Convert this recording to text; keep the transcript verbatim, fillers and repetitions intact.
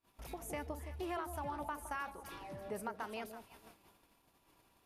por cento em relação ao ano passado. Desmatamento